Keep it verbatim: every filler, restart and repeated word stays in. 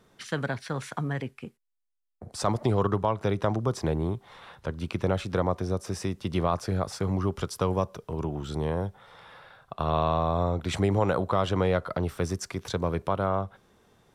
se vracel z Ameriky. Samotný Hordobal, který tam vůbec není, tak díky té naší dramatizaci si ti diváci si ho můžou představovat různě. A když my jim ho neukážeme, jak ani fyzicky třeba vypadá,